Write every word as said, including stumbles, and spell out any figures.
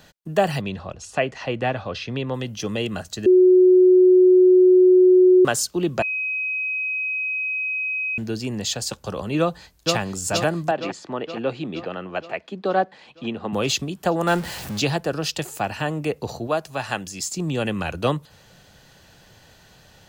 در همین حال سید حیدر هاشمی امام جمعه مسجد مسئول اندازی نشست قرآنی را چنگ زدن بر ریسمان الهی می‌دانند و تاکید دارد این همایش می‌توانند جهت رشد فرهنگ اخوت و همزیستی میان مردم